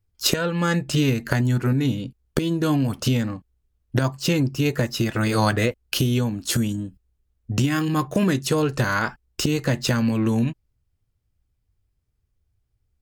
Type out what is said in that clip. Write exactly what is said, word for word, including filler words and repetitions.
Cal man tye ka nyuto ni piny dong otyeno dok ceng tye ka cito i ode ki yomcwiny. Dyang ma kome col tar tye ka camo lum.